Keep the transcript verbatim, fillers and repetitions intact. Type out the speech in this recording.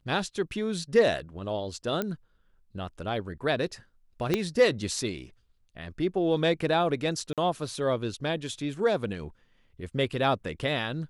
Master Pugh's dead when all's done. Not that I regret it, but he's dead, you see, and people will make it out against an officer of His Majesty's revenue, if make it out they can.